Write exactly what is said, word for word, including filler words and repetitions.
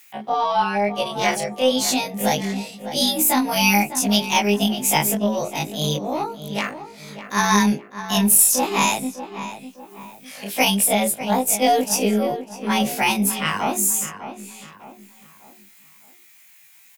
a bar, getting reservations, like being somewhere to make everything accessible and able. Yeah. Um, instead, Frank says, let's go to my friend's house.